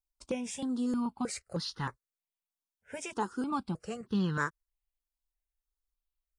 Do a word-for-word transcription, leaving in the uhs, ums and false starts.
天心流をこしこした。藤田文元検定は、